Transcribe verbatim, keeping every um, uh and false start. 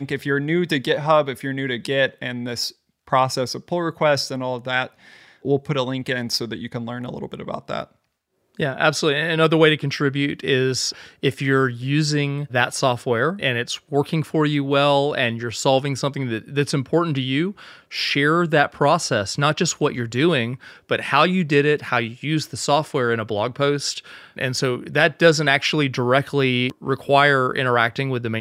If you're new to GitHub, if you're new to Git and this process of pull requests and all of that, we'll put a link in so that you can learn a little bit about that. Yeah, absolutely. Another way to contribute is if you're using that software and it's working for you well and you're solving something that, that's important to you, share that process, not just what you're doing, but how you did it, how you used the software in a blog post. And so that doesn't actually directly require interacting with the